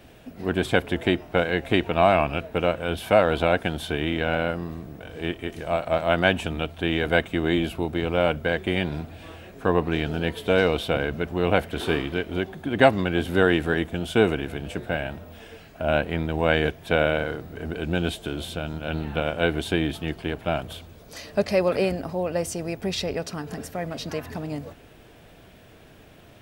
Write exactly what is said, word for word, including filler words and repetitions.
We'll just have to keep uh, keep an eye on it, but uh, as far as I can see, um, it, it, I, I imagine that the evacuees will be allowed back in probably in the next day or so, but we'll have to see. The, the, the government is very, very conservative in Japan uh, in the way it uh, administers and, and uh, oversees nuclear plants. OK, well, Ian Hore-Lacy, we appreciate your time. Thanks very much indeed for coming in.